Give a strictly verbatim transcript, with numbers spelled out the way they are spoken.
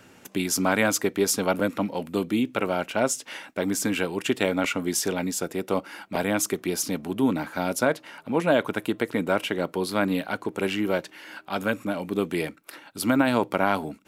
z mariánskej piesne v adventnom období, prvá časť, tak myslím, že určite aj v našom vysielaní sa tieto mariánske piesne budú nachádzať a možno aj ako taký pekný darček a pozvanie, ako prežívať adventné obdobie. Sme na jeho práhu.